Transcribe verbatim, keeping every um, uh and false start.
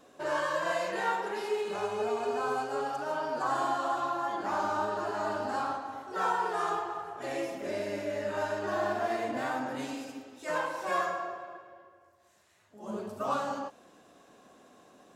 Und wann